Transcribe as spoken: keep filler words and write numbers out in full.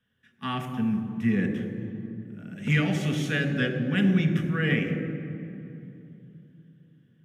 often did. Uh, he also said that when we pray,